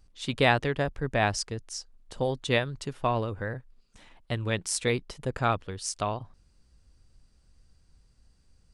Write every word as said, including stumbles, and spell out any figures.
She gathered up her baskets, told Jem to follow her, and went straight to the cobbler's stall.